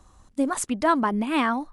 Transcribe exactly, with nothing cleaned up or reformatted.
They must be done by now.